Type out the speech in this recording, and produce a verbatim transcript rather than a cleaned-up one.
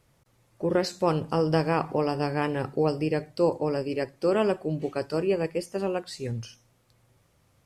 Correspon al degà o la degana o al director o la directora la convocatòria d'aquestes eleccions.